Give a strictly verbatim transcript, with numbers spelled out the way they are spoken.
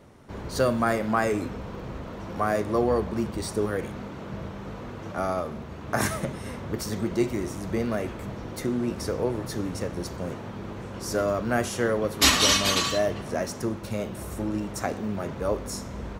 So my my my lower oblique is still hurting, um, which is ridiculous. It's been like two weeks or over two weeks at this point. So I'm not sure what's really going on with that, because I still can't fully tighten my belts.